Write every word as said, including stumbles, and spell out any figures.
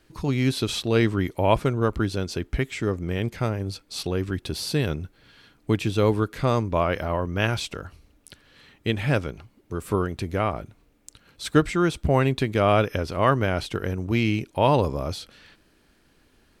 biblical use of slavery often represents a picture of mankind's slavery to sin, which is overcome by our Master in heaven, referring to God. Scripture is pointing to God as our Master, and we, all of us,